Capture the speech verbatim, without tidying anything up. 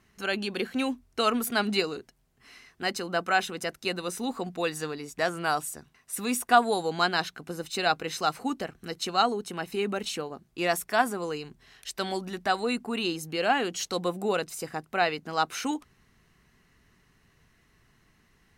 Враги брехню тормоз нам делают. Начал допрашивать, от Кедова слухом пользовались, дознался. С войскового монашка позавчера пришла в хутор, ночевала у Тимофея Борщева и рассказывала им, что, мол, для того и курей избирают, чтобы в город всех отправить на лапшу,